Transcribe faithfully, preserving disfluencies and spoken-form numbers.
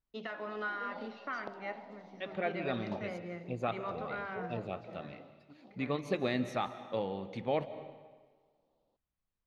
Finita con una cliffhanger, come si E suol dire per le praticamente sì, serie. Remoto... esattamente, Ah, ok, esattamente. Di ok. conseguenza, oh, ti porta